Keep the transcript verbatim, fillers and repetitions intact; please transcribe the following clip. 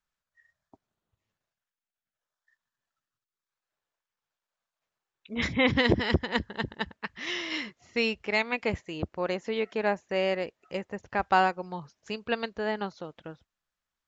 Sí, créeme que sí. Por eso yo quiero hacer esta escapada como simplemente de nosotros.